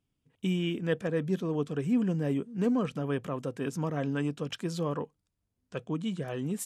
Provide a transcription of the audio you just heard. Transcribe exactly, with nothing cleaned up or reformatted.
І неперебірливу торгівлю нею не можна виправдати з моральної точки зору. Таку діяльність